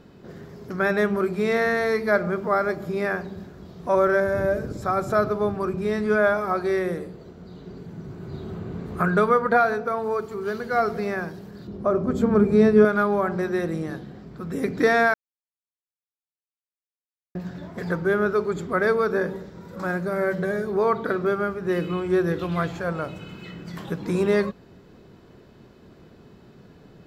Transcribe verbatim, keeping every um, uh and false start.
मैंने मुर्गियाँ घर में पाल रखी हैं और साथ साथ वो मुर्गियाँ जो है आगे अंडों पे बिठा देता हूँ, वो चूज़े निकालती हैं और कुछ मुर्गियाँ जो है ना वो अंडे दे रही हैं। तो देखते हैं, ये डब्बे में तो कुछ पड़े हुए थे, मैंने कहा वो डब्बे में भी देख लूँ। ये देखो माशाल्लाह, ये तीन एक